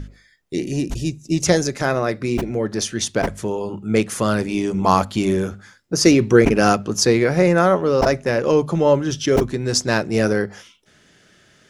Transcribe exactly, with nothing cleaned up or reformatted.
he he he tends to kind of like be more disrespectful, make fun of you, mock you. Let's say you bring it up. Let's say you go, hey, no, I don't really like that. Oh, come on, I'm just joking, this, and that, and the other.